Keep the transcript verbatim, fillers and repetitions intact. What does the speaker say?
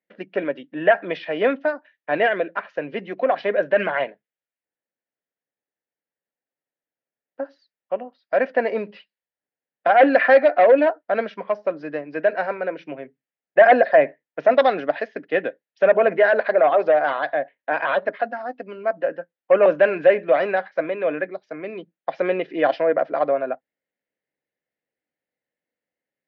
لي الكلمه دي، لا مش هينفع، هنعمل احسن فيديو كول عشان يبقى زيدان معانا. بس خلاص عرفت انا قيمتي. اقل حاجه اقولها انا مش محصل زيدان، زيدان اهم انا مش مهم، ده اقل حاجه. بس انا طبعا مش بحس بكده، بس انا بقول لك دي اقل حاجه. لو عاوز اعاتب حد هعاتب من المبدا ده، اقول له زيدان زايد له عين احسن مني ولا رجل احسن مني؟ احسن مني في ايه؟ عشان هو يبقى في القعده وانا لا.